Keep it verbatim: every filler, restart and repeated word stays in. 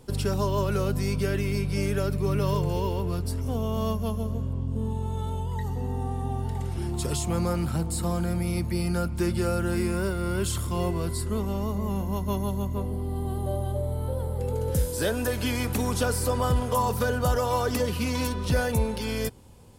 که حالا دیگری گیرد گلابت را، چشم من حتی نمی بیند دگره عشق خوابت را. زندگی پوچ است و من غافل برای هیچ جنگی